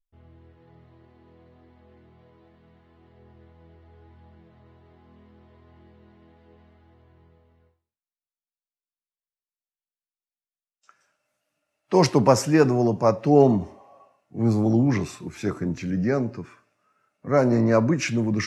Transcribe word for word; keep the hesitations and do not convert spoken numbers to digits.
То, что последовало потом, вызвало ужас у всех интеллигентов. Ранее необычно воодушевленных